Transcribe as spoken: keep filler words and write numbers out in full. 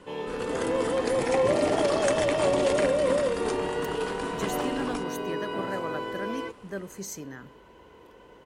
Gestiona la bústia de correu electrònic de l'oficina.